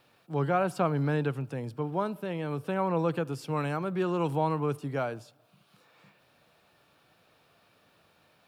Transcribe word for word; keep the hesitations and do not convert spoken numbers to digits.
Well, God has taught me many different things. But one thing, and the thing I want to look at this morning, I'm going to be a little vulnerable with you guys.